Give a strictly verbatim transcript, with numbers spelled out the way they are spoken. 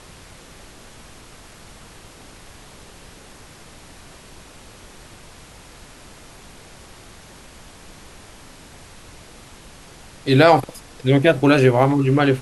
Et là, en fait, c'est dans le cadre où là, j'ai vraiment du mal.